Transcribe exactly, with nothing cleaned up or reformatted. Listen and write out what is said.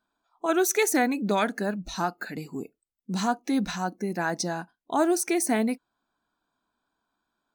और उसके सैनिक दौड़कर भाग खड़े हुए। भागते भागते राजा और उसके सैनिक